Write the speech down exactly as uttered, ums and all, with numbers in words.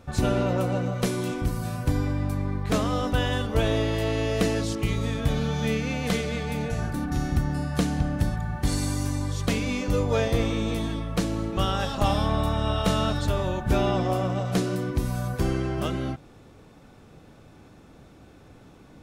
touch. Come and rescue me. Steal away my heart, oh God.